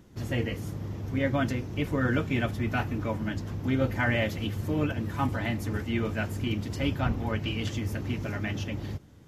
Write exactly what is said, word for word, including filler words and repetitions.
to say this. We are going to, if we're lucky enough to be back in government, we will carry out a full and comprehensive review of that scheme to take on board the issues that people are mentioning.